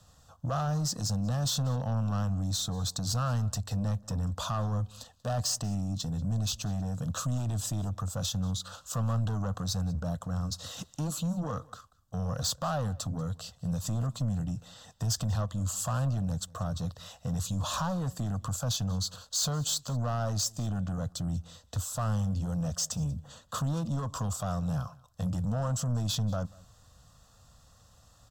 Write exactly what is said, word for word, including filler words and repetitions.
RISE is a national online resource designed to connect and empower backstage and administrative and creative theater professionals from underrepresented backgrounds. If you work or aspire to work in the theater community, this can help you find your next project. And if you hire theater professionals, search the RISE Theater Directory to find your next team. Create your profile now and get more information by